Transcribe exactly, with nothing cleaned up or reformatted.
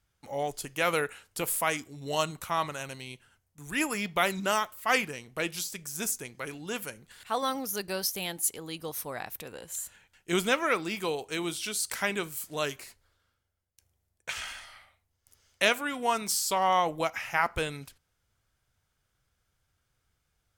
all together to fight one common enemy, really by not fighting, by just existing, by living. How long was the ghost dance illegal for after this? It was never illegal. It was just kind of like everyone saw what happened.